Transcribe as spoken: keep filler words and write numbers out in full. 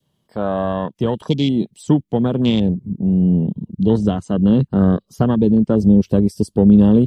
tie odchody sú pomerne mm, dosť zásadné. Sama Beneta sme už takisto spomínali.